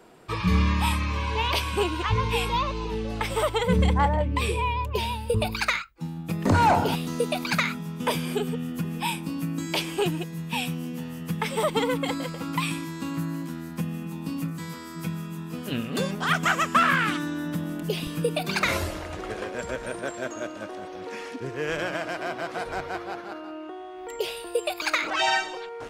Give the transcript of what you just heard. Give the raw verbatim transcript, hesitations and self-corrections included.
I love you, Dad. I love you.